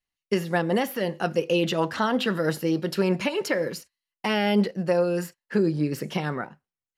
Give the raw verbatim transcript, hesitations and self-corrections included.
is reminiscent of the age-old controversy between painters and those who use a camera.